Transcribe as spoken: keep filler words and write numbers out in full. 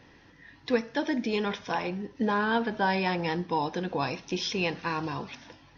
Dywedodd y dyn wrtha i na fyddai angen bod yn y gwaith dydd Llun a Mawrth.